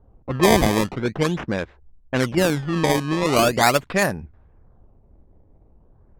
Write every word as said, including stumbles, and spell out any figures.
Again I went to the tinsmith, and again he made me a rug out of tin.